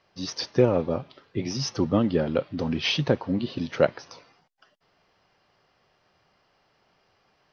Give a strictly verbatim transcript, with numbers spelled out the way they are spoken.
bouddhiste Theravada existe au Bengale dans les Chittagong Hill Tracts.